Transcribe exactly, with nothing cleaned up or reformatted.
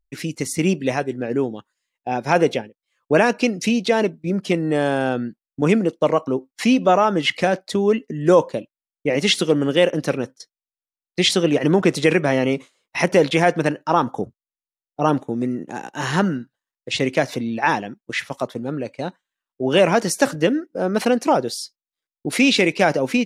في تسريب لهذه المعلومة في هذا جانب. ولكن في جانب يمكن مهم نتطرق له، في برامج كات تول لوكال يعني تشتغل من غير انترنت، تشتغل يعني ممكن تجربها، يعني حتى الجهات مثلا أرامكو أرامكو من أهم الشركات في العالم مش فقط في المملكة وغيرها تستخدم مثلا ترادوس، وفي شركات أو في